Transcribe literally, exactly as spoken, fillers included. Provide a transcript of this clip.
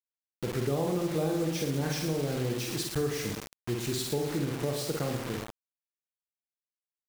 The predominant language and national language is Persian, which is spoken across the country.